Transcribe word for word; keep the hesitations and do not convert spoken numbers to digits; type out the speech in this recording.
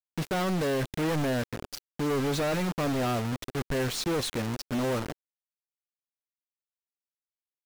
He found there three Americans, who were residing upon the island to prepare sealskins and oil.